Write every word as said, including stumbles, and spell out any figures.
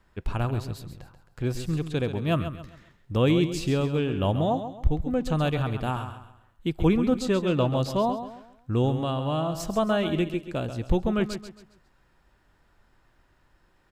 바라고 있었습니다. 그래서 십육 절에 보면 너희 지역을 넘어 복음을 전하려 함이다. 이 고린도 지역을 넘어서 로마와 서바나에 이르기까지 복음을